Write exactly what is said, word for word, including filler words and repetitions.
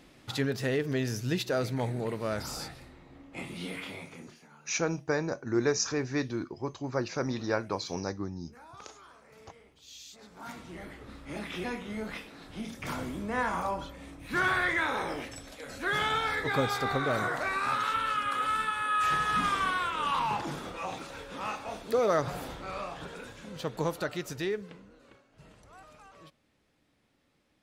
Ich dir nicht helfen, wenn ich das Licht ausmachen oder was? Sean Penn le laisse rêver de retrouvailles familiales dans son agonie. Oh Gott, da kommt einer. Oh, ich hab gehofft, da geht's zu dem.